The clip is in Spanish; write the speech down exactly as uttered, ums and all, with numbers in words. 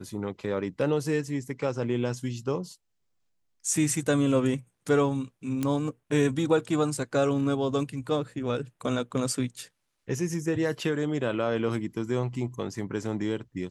sino que ahorita no sé si viste que va a salir la Switch dos. Sí, sí, también lo vi. Pero mm, no, no, eh, vi igual que iban a sacar un nuevo Donkey Kong, igual, con la, con la Switch. Ese sí sería chévere mirarlo, a ver, los jueguitos de Donkey Kong siempre son divertidos.